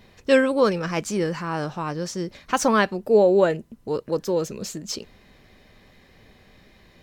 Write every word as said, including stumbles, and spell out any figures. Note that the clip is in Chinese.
就如果你们还记得他的话，就是他从来不过问我我做了什么事情。